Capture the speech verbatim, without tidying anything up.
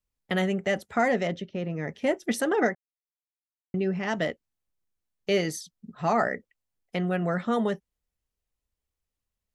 And I think that's part of educating our kids. For some of our new habit is hard. And when we're home with